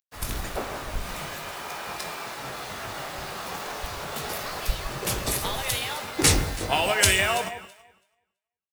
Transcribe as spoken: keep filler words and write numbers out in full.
Oh, look at the elbow.